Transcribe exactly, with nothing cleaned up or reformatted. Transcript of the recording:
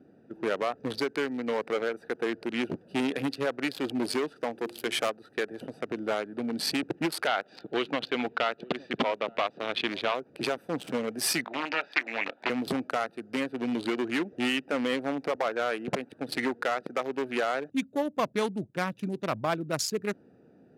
de Cuiabá, nos determinou, através da Secretaria de Turismo, que a gente reabrisse os museus, que estão todos fechados, que é de responsabilidade do município, e os C A Ts. Hoje nós temos o C A T principal da Praça Rachel Jalli, que já funciona de segunda a segunda. Temos um C A T dentro do Museu do Rio e também vamos trabalhar aí para a gente conseguir o C A T da rodoviária. E qual o papel do C A T no trabalho da Secretaria?